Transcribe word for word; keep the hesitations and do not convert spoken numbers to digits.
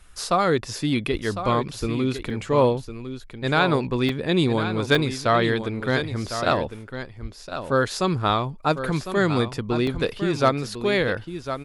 Sorry to see you get your bumps and lose control, and I don't believe anyone was any sorrier than Grant himself, for somehow I've come firmly to believe that he is on the square.